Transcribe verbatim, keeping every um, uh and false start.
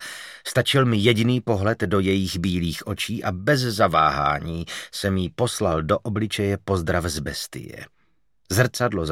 Stačil mi jediný pohled do jejich bílých očí a bez zaváhání jsem jí poslal do obličeje pozdrav z bestie. Zrcadlo